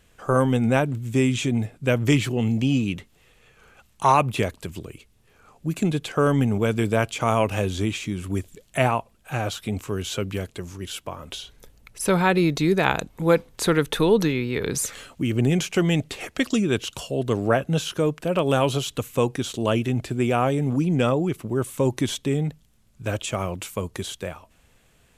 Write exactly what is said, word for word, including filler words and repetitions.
Herman, that vision, that visual need, objectively, we can determine whether that child has issues without asking for a subjective response. So how do you do that? What sort of tool do you use? We have an instrument typically that's called a retinoscope that allows us to focus light into the eye, and we know if we're focused in, that child's focused out.